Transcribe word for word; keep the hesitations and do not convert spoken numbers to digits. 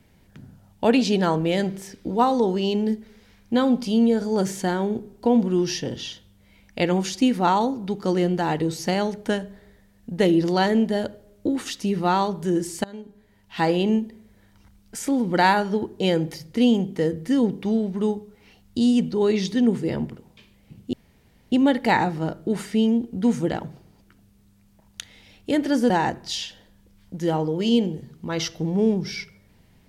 Originalmente, o Halloween não tinha relação com bruxas. Era um festival do calendário celta da Irlanda, o Festival de Samhain, celebrado entre trinta de outubro e dois de novembro, e marcava o fim do verão. Entre as datas de Halloween mais comuns